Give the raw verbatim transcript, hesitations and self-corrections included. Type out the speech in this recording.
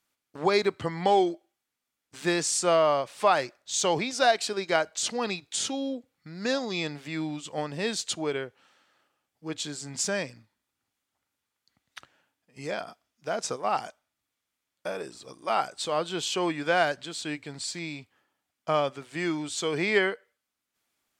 way to promote this uh, fight. So he's actually got twenty-two million views on his Twitter, which is insane. Yeah, that's a lot. That is a lot. So I'll just show you that just so you can see uh, the views. So here,